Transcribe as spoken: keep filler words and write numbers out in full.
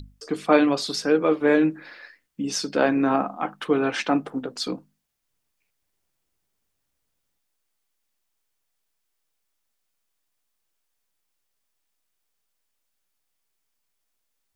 gefallen, was du selber wählen. Wie ist so dein äh, aktueller Standpunkt dazu?